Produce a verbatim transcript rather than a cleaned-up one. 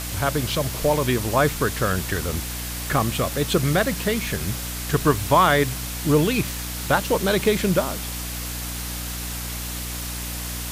having some quality of life returned to them comes up. It's a medication to provide relief. That's what medication does.